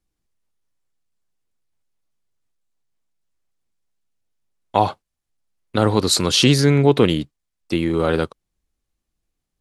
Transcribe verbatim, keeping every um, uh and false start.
あ、なるほど。そのシーズンごとにっていうあれだ。